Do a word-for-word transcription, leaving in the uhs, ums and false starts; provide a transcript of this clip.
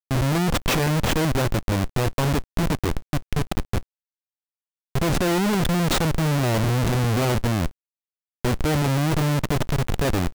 move change so rapidly that on the critical because they always mean something more than rather they form a moving, twisting, steady,